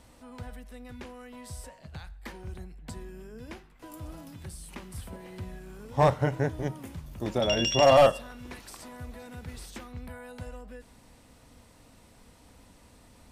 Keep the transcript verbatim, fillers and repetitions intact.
Everything and more you said I couldn't do. This one's for you. 我再来一串。